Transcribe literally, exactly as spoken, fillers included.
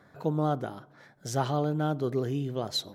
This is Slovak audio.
ako mladá, zahalená do dlhých vlasov.